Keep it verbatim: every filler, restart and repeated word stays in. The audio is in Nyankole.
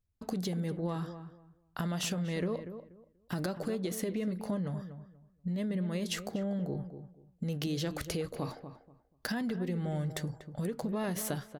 kugemebwa amashomero agakwegyesa eby'emikono n'emirimo y'ekikungu nigiija kuteekwaho kandi buri muntu orikubaasa